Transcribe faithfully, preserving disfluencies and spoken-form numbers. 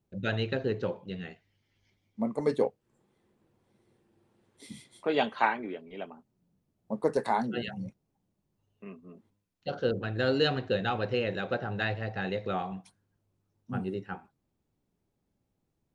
ตอนนี้ก็คือจบยังไงมันก็ไม่จบก็ยังค้างอยู่อย่างนี้แหละมั้งมันก็จะค้างอยู่อย่างนี้ก็คือมันแล้วเรื่องมันเกิดนอกประเทศแล้วก็ทำได้แค่การเรียกร้องความยุติธรรม